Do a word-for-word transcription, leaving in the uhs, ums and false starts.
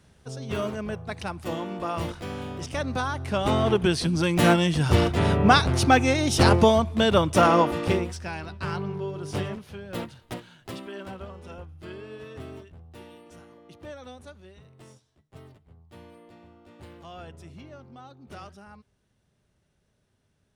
Also Junge mit ner Klampe im Bauch. Ich kenn ein paar Akkorde, bisschen singen kann ich auch. Manchmal geh ich ab und mitunter auf den Keks. Keine Ahnung, wo das hinführt. Ich bin halt unterwegs. Ich bin halt unterwegs. Heute hier und morgen dort haben.